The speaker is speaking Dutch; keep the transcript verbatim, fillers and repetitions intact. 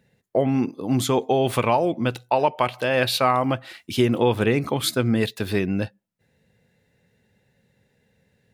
om, om zo overal met alle partijen samen geen overeenkomsten meer te vinden.